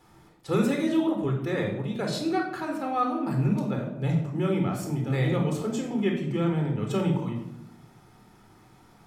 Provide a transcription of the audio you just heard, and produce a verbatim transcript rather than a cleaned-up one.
전 세계적으로 볼 때 우리가 심각한 상황은 맞는 건가요? 네, 분명히 맞습니다. 네. 우리가 뭐 선진국에 비교하면 여전히 거의